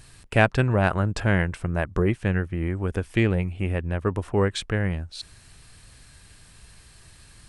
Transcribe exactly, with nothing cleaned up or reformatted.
Captain Rattlin turned from that brief interview with a feeling he had never before experienced.